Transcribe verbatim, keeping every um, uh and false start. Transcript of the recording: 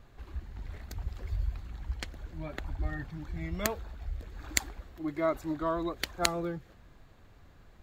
Let the barking came out. We got some garlic powder.